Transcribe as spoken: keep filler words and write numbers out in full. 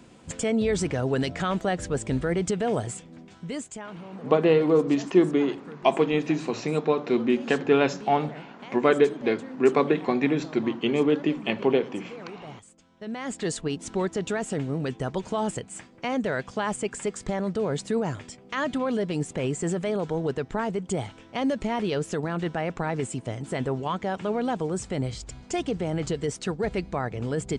Ten years ago, when the complex was converted to villas, this townhome... But there will be still be opportunities for Singapore to be capitalized on, provided the Republic continues to be innovative and productive. The Master Suite sports a dressing room with double closets, and there are classic six-panel doors throughout. Outdoor living space is available with a private deck, and the patio surrounded by a privacy fence and a walkout lower level is finished. Take advantage of this terrific bargain listed